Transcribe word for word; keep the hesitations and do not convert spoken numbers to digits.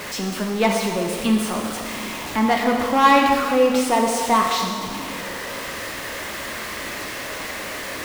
from yesterday's insult, and that her pride craved satisfaction.